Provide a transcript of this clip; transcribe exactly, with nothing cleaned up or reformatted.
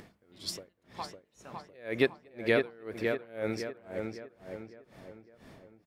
It was just like, just like yeah, get together with the other ends.